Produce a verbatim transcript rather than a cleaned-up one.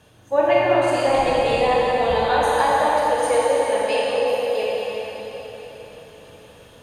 Fue reconocida en vida como la más alta expresión del flamenco de su tiempo.